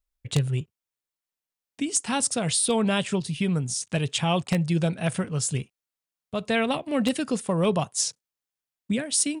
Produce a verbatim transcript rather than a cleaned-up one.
These tasks are so natural to humans that a child can do them effortlessly, but they're a lot more difficult for robots. We are seeing